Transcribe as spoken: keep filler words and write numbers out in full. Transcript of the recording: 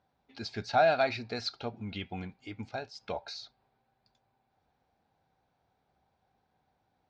gibt es für zahlreiche Desktop-Umgebungen ebenfalls Docks.